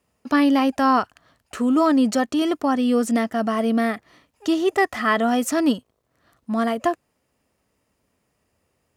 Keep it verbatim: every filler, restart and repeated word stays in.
तपाईँलाई त ठुलो अनि जटिल परियोजनाका बारेमा केही त थाहा रहेछ नि। मलाई त